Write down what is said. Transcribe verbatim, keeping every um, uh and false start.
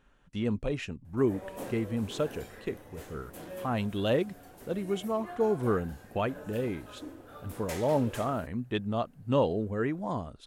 The impatient brute gave him such a kick with her hind leg that he was knocked over and quite dazed, and for a long time did not know where he was.